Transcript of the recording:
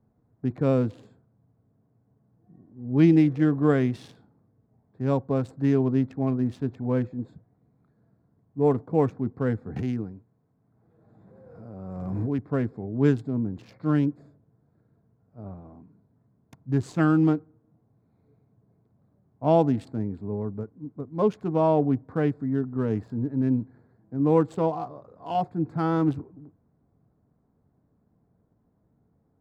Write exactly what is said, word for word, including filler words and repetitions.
because we need your grace to help us deal with each one of these situations. Lord, of course, we pray for healing. Um, we pray for wisdom and strength, um, discernment, all these things, Lord. But but most of all, we pray for your grace. And and then, and Lord, so oftentimes